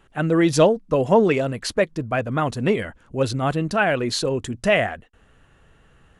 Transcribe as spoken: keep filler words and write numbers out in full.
and the result, though wholly unexpected by the mountaineer, was not entirely so to Tad.